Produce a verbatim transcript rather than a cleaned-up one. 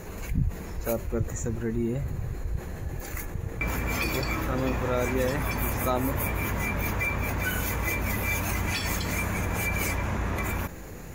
चार प्रति सब रेडी है। समय पर आ गया है काम में।